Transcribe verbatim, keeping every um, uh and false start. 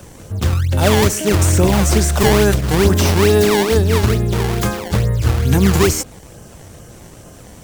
А если солнце скроет тучи, нам двести